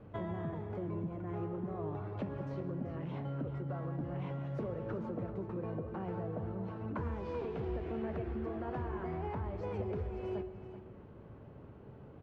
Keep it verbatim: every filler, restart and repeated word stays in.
って見えないもの形もない言葉はない、それこそが僕らの愛だろう。愛してきたと嘆くのなら愛して